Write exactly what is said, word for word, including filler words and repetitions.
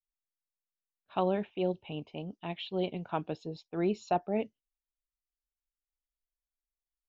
Color field painting actually encompasses three separate